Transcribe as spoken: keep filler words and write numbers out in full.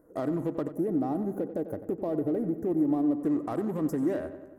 அறிமுகப்படுத்திய நான்கு கட்ட கட்டுப்பாடுகளை விக்டோரியா மாநிலத்தில் அறிமுகம் செய்ய